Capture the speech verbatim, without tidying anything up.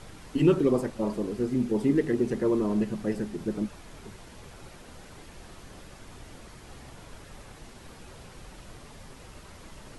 Y no te lo vas a acabar solo. O sea, es imposible que alguien se acabe una bandeja paisa completamente.